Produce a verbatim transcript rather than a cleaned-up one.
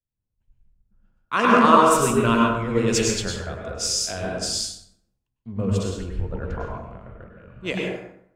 I'm honestly not nearly as concerned about this as most of the people that are talking about it right now. Yeah.